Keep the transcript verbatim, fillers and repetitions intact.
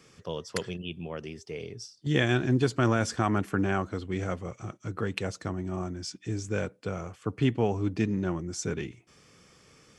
It's what we need more these days. Yeah, and, and just my last comment for now, because we have a, a great guest coming on, is is that uh, for people who didn't know in the city,